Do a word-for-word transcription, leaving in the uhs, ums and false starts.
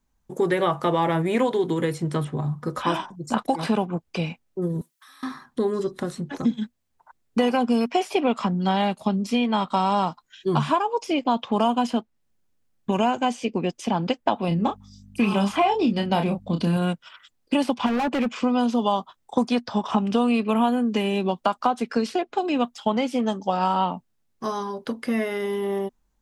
그 내가 아까 말한 위로도 노래 진짜 좋아. 그 가사 나 꼭 진짜 들어볼게. 응, 너무 좋다 진짜. 내가 그 페스티벌 간 날 권진아가 아, 응. 할아버지가 돌아가셨 돌아가시고 며칠 안 됐다고 했나? 좀 이런 아, 사연이 있는 날이었거든. 그래서 발라드를 부르면서 막 거기에 더 감정이입을 하는데 막 나까지 그 슬픔이 막 전해지는 거야. 아, 어떡해.